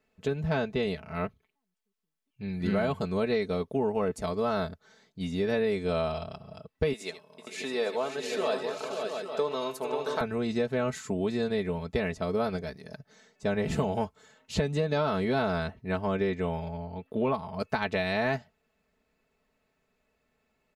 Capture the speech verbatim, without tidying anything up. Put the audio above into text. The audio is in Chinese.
侦探电影，嗯，里边有很多这个故事或者桥段，以及它这个背景、世界观的设计，都能从中看出一些非常熟悉的那种电影桥段的感觉，像这种山间疗养院，然后这种古老大宅。